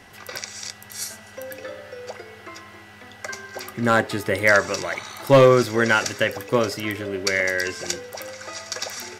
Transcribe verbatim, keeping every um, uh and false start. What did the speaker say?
Not just the hair, but like clothes were not the type of clothes he usually wears, and